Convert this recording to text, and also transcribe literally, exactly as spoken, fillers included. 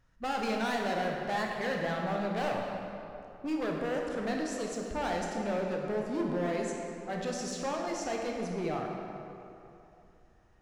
Bobby and I let our back hair down long ago. We were both tremendously surprised to know that both you boys are just as strongly psychic as we are.